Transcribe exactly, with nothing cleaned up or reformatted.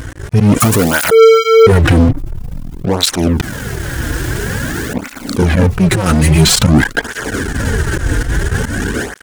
Any other matter had been rustling. It had begun in his stomach.